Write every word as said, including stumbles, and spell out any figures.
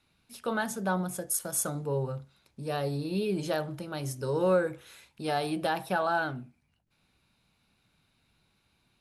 que começa a dar uma satisfação boa. E aí já não tem mais dor, e aí dá aquela